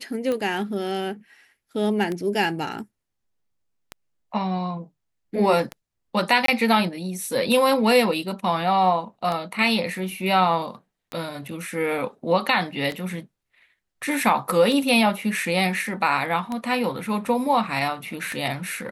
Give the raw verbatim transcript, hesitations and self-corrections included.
成就感和和满足感吧。哦，嗯我我大概知道你的意思，因为我也有一个朋友，呃，他也是需要，嗯、就是我感觉就是至少隔一天要去实验室吧，然后他有的时候周末还要去实验室，